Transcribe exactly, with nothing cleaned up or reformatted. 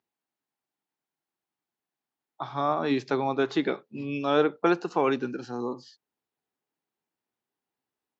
Ajá, y está con otra chica. Mm, a ver, ¿cuál es tu favorito entre esas dos?